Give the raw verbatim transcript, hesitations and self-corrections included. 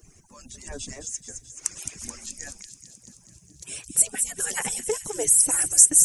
Bom dia, Jéssica. Bom dia. Desembargadora, eu ia começar, você